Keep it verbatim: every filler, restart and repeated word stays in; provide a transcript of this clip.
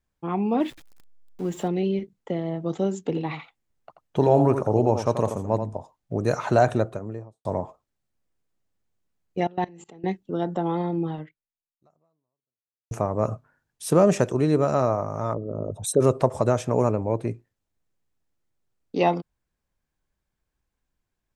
معمر، وصينية آه، بطاطس باللحم. طول عمرك قروبة وشاطرة في المطبخ، ودي أحلى أكلة بتعمليها الصراحة. يلا هنستناك تتغدى معانا النهاردة. ينفع بقى؟ بس بقى مش هتقولي لي بقى آه، سر الطبخة ده عشان أقولها لمراتي؟ يلا.